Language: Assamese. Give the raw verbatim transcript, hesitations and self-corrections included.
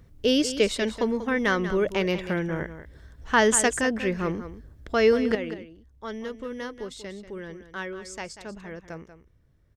এই ষ্টেচনসমূহৰ নামবোৰ এনেধৰণৰ: ফালসাকা গৃহম, পয়োনগাৰী, অন্নপূৰ্ণা পোষণ পূৰণ আৰু স্বাস্থ্য ভাৰতম।